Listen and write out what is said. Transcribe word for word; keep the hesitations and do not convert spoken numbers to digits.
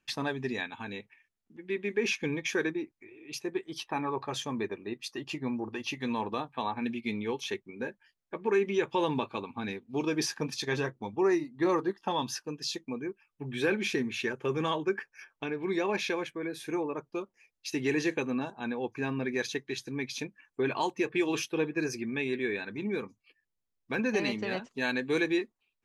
Başlanabilir yani. Hani bir, bir, bir beş günlük şöyle bir işte bir iki tane lokasyon belirleyip işte iki gün burada iki gün orada falan hani bir gün yol şeklinde. Ya burayı bir yapalım bakalım. Hani burada bir sıkıntı çıkacak mı? Burayı gördük tamam sıkıntı çıkmadı. Bu güzel bir şeymiş ya tadını aldık. Hani bunu yavaş yavaş böyle süre olarak da işte gelecek adına hani o planları gerçekleştirmek için böyle altyapıyı oluşturabiliriz gibime geliyor yani. Bilmiyorum. Ben de Evet, deneyim ya. evet. Yani böyle bir